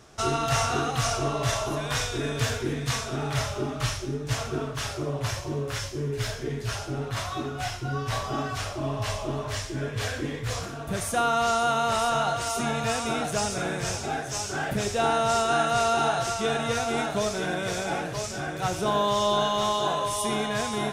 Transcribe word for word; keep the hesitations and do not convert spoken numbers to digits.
پسر سینه میزنه پدر گریه میکنه قضا سینه میزنه